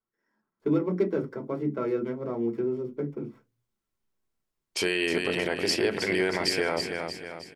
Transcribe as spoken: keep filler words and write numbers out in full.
Súper porque te has capacitado y has mejorado mucho esos aspectos. Sí, pues mira que sí he aprendido demasiado.